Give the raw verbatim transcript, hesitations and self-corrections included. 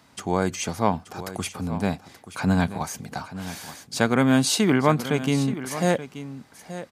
좋아해 주셔서 다 듣고 싶었는데 가능할 것 같습니다. 자, 그러면 십일 번 트랙인 새